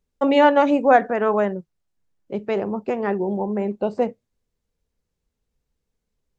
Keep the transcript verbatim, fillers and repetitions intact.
Lo mío no es igual, pero bueno, esperemos que en algún momento se...